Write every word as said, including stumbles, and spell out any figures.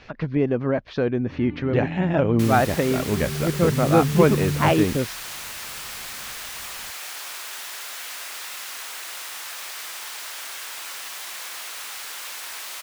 That could be another episode in the future. Yeah, we'll, we'll, get to that. we'll get to that. We'll talk about that. The point is, I think...